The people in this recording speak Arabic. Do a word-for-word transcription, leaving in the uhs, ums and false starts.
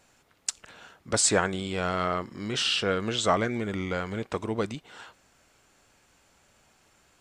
بس يعني آه، مش مش زعلان من ال- من التجربة دي.